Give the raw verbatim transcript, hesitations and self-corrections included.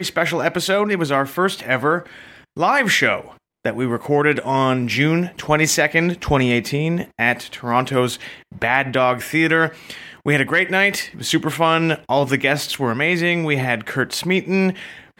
Special episode. It was our first ever live show that we recorded on June twenty-second, twenty eighteen at Toronto's Bad Dog Theatre. We had a great night. It was super fun. All of the guests were amazing. We had Kurt Smeaton,